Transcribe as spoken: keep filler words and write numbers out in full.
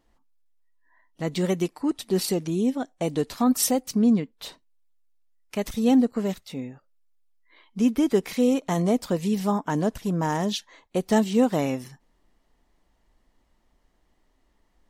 La durée d'écoute de ce livre est de trente-sept minutes. Quatrième de couverture. L'idée de créer un être vivant à notre image est un vieux rêve.